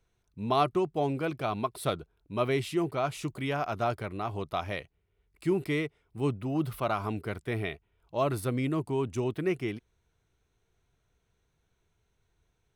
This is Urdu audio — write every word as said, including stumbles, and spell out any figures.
ماٹو پونگل کا مقصد مویشیوں کا شکریہ ادا کرنا ہوتا ہے کیونکہ وہ دودھ فراہم کرتے ہیں اور زمینوں کو جوتنے کے لیے